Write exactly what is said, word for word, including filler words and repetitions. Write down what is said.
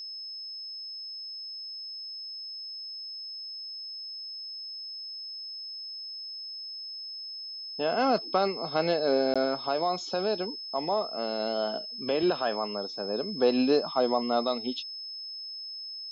Ya evet, ben hani e, hayvan severim ama e, belli hayvanları severim. Belli hayvanlardan hiç